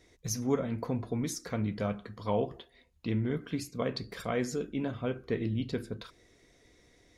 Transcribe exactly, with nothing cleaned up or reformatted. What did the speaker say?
Es wurde ein Kompromisskandidat gebraucht, der möglichst weite Kreise innerhalb der Elite vertrat.